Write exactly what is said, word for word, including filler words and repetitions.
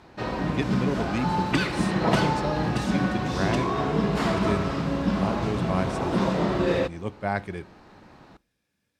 Get in the middle of the week for weeks, watching time, seem to drag, and then all goes by so far. And you look back at it